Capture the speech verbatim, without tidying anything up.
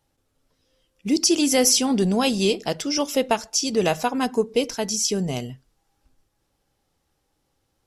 L'utilisation de noyer a toujours fait partie de la pharmacopée traditionnelle.